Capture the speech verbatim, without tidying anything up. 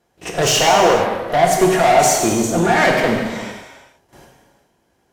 a shower. That's because he's American.